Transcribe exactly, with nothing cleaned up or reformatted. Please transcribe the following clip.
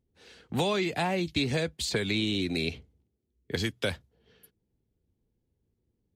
Voi äiti höpsöliini. Ja sitten